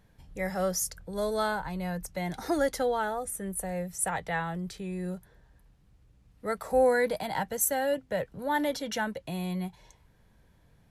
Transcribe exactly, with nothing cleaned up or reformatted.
your host, Lola. I know it's been a little while since I've sat down to record an episode, but wanted to jump in